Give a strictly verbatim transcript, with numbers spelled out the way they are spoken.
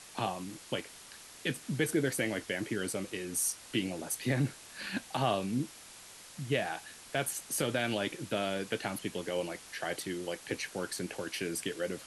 um, like, it's basically they're saying like vampirism is being a lesbian. um, yeah, that's so then like the the townspeople go and like try to like pitchforks and torches get rid of